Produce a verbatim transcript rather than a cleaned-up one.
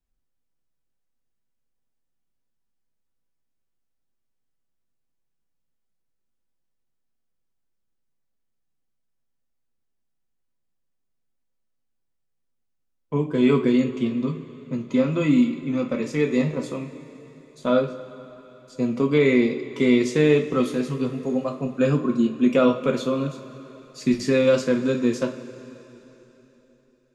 Ok, ok, entiendo, entiendo y, y me parece que tienes razón, ¿sabes? Siento que, que ese proceso que es un poco más complejo porque implica a dos personas, sí se debe hacer desde esa